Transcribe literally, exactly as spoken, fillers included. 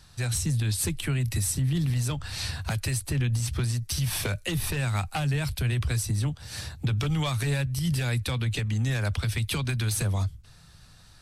Exercice de sécurité civile visant à tester le dispositif F R Alerte. Les précisions de Benoît Réady, directeur de cabinet à la préfecture des Deux-Sèvres.